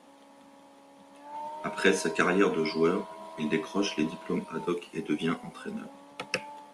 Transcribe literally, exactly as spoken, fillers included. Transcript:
Après sa carrière de joueur, il décroche les diplômes Haddock et devient entraîneur.